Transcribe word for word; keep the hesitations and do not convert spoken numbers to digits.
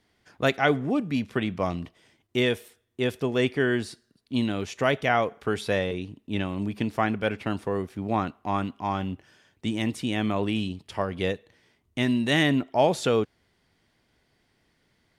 Like, I would be pretty bummed if if the Lakers, you know, strike out per se, you know, and we can find a better term for it if we want, on on the N T M L E target, and then also